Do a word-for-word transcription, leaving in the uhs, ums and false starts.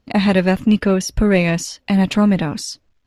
ahead of Ethnikos Piraeus and Atromitos.